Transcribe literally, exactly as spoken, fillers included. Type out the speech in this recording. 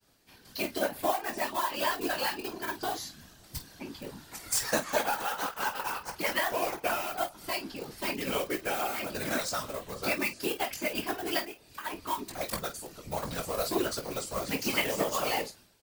Και του εφώναζε εγώ I love you, I love you, ήμουν αυτός. Thank you. Και δεν thank you, thank you. Κοινότητα, μετρημένος άνθρωπος. Και με κοίταξε, είχαμε δηλαδή eye contact. Eye contact, μόνο μια φορά, σε κοίταξε πολλές φορές. Με κοίταξε πολλές.